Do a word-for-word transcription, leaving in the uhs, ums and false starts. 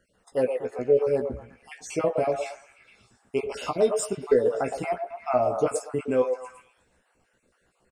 But if I go ahead and show mesh, it hides the grid. I can't uh, just, you know,